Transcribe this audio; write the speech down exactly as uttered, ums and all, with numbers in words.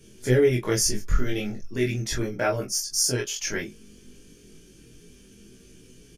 Very aggressive pruning leading to imbalanced search tree.